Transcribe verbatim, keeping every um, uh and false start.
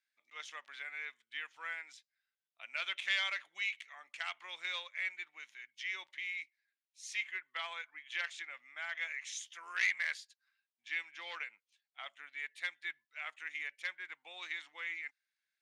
U S Representative, dear friends, another chaotic week on Capitol Hill ended with a G O P secret ballot rejection of MAGA extremist Jim Jordan after the attempted after he attempted to bully his way in.